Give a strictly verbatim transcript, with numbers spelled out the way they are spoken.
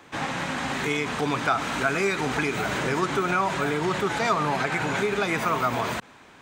eh, como está. La ley hay que cumplirla. Le guste o no, le guste a usted o no, hay que cumplirla y eso es lo que vamos a hacer.